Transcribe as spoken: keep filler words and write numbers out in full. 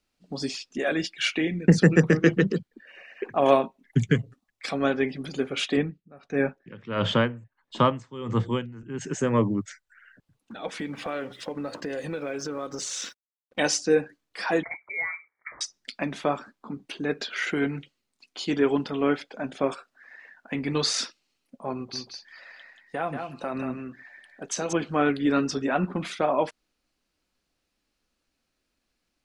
muss ich dir ehrlich gestehen, jetzt zurückrückend. Aber kann man, denke ich, ein bisschen verstehen nach der. Ja klar, Schein, Schadenfreude unter Freunden ist, ist ja immer gut. Auf jeden Fall. Vor allem nach der Hinreise war das erste kalt, einfach komplett schön, die Kehle runterläuft, einfach ein Genuss. Und ja, ja dann, dann erzähl ruhig mal, wie dann so die Ankunft war auf.